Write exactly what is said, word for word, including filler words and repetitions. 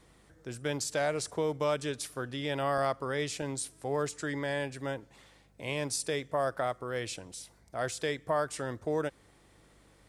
There's been status quo budgets for D N R operations, forestry management, and state park operations. Our state parks are important.